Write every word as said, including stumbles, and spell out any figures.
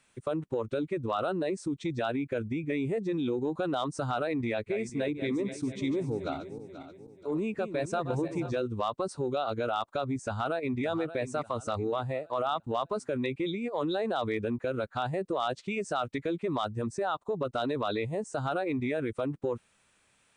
Fund portal के द्वारा नई सूची जारी कर दी गई है। जिन लोगों का नाम सहारा इंडिया के इस नई पेमेंट सूची में होगा उन्हीं का पैसा बहुत ही जल्द वापस होगा। अगर आपका भी सहारा इंडिया में पैसा फंसा हुआ है और आप वापस करने के लिए ऑनलाइन आवेदन कर रखा है तो आज की इस आर्टिकल के माध्यम से आपको बताने वाले हैं सहारा इंडिया रिफंड पोर्टल